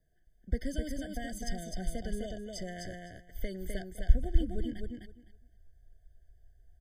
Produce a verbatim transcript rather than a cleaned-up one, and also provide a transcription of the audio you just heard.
because I was quite versatile, I said a lot to things that probably wouldn't